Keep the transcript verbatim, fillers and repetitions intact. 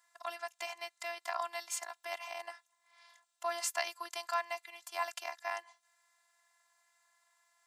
olivat tehneet töitä onnellisena perheenä. Pojasta ei kuitenkaan näkynyt jälkeäkään.